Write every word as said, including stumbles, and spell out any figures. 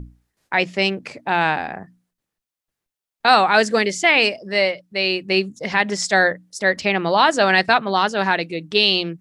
I think, uh, oh, I was going to say that they, they had to start, start Tana Milazzo. And I thought Milazzo had a good game.